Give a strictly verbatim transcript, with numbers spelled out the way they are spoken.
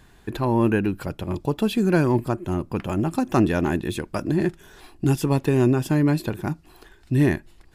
倒れる方が今年ぐらい多かったことはなかったんじゃないでしょうかね。夏バテがなさいましたかね。